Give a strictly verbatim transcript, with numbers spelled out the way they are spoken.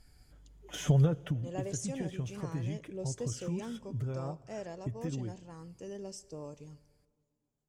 Son atout Nella est sa versione situation originale, stratégique lo entre stesso Jan Sousse, Cocteau Draa era la et voce Telouet. narrante della storia.